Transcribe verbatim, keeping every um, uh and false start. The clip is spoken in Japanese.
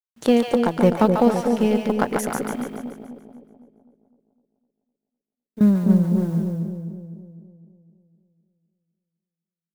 系とかデパコス系とかですかね。うんうんうん。